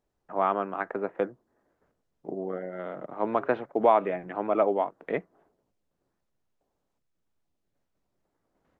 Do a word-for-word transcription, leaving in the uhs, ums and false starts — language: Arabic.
هو عمل معاه كذا فيلم، وهم اكتشفوا بعض، يعني هم لقوا بعض ايه.